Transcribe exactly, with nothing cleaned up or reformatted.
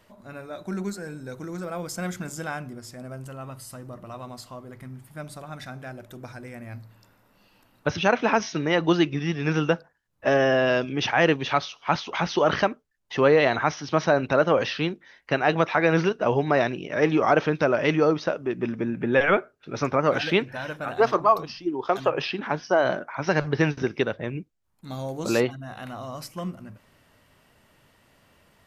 انا لا، كل جزء كل جزء بلعبه، بس انا مش منزلها عندي، بس يعني بنزل العبها في السايبر، بلعبها مع اصحابي، لكن في فاهم بصراحه مش عندي على اللابتوب حاليا يعني. بس مش عارف ليه حاسس ان هي الجزء الجديد اللي نزل ده، آه مش عارف، مش حاسه حاسه حاسه ارخم شويه يعني. حاسس مثلا تلاتة وعشرين كان اجمد حاجه نزلت، او هم يعني عليوا، عارف انت، لا عليوا قوي باللعبه في مثلا عارف- تلاتة وعشرين. انت عارف بعد انا كده في انا اربعة وعشرين انا و25 حاسه حاسه كانت بتنزل كده، فاهمني ما هو ولا بص، ايه؟ انا انا اصلا انا